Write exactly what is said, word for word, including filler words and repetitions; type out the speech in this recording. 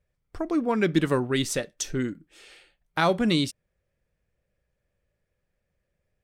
probably wanted a bit of a reset too. Albanese